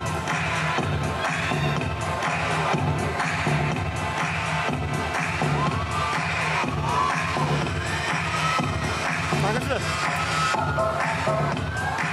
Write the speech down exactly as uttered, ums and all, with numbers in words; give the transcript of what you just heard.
哪个是？